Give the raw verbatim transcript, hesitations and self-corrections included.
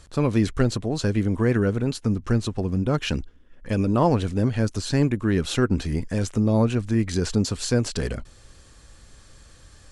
Some of these principles have even greater evidence than the principle of induction, and the knowledge of them has the same degree of certainty as the knowledge of the existence of sense data.